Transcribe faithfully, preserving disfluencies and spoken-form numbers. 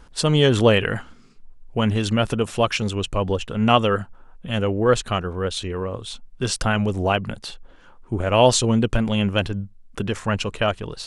Some years later, when his method of fluxions was published, another and a worse controversy arose, this time with Leibniz, who had also independently invented the differential calculus.